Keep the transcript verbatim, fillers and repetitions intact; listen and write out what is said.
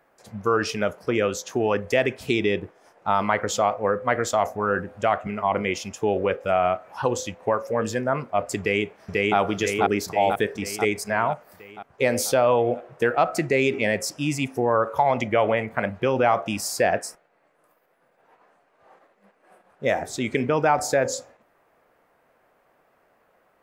version of Clio's tool, a dedicated uh, Microsoft or Microsoft Word document automation tool with uh, hosted court forms in them, up to date. Uh, we just released all fifty states now. And so they're up to date, and it's easy for Colin to go in, kind of build out these sets. Yeah, so you can build out sets